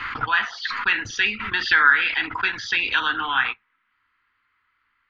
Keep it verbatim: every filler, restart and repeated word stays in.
West Quincy, Missouri, and Quincy, Illinois.